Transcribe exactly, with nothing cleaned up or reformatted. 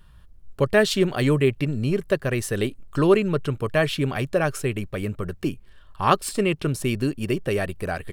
Potassium அயோடேட்டின் நீர்த்த கரைசலை chlorine மற்றும் பொட்டாசியம் ஐதராக்சைடைப் பயன்படுத்தி ஆக்ஸிஜனேற்றம் செய்து இதைத் தயாரிக்கிறார்கள்.